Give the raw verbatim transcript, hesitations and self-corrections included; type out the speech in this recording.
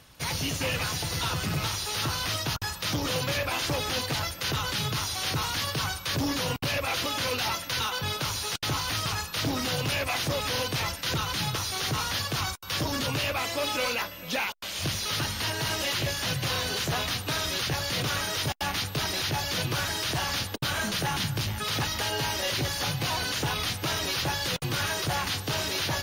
Así será. Tú no me vas a sofocar. Tú no me vas a controlar. Tú no me vas a sofocar. Tú no me vas a controlar. Ya. Hasta la belleza cansa. Mamita te mata. Mamita te mata. Mata. Hasta la belleza cansa. Mamita te mata. Mamita